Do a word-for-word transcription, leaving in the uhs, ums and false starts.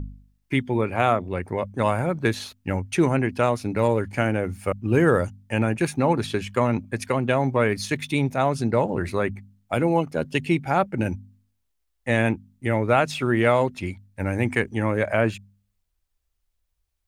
people that have like, well, you know, I have this, you know, two hundred thousand dollars kind of uh, lira, and I just noticed it's gone, it's gone down by sixteen thousand dollars. Like, I don't want that to keep happening. And, you know, that's the reality. And I think, it, you know, as